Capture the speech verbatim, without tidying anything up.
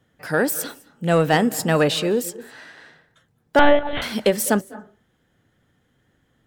Curse, no events, no issues. But if some...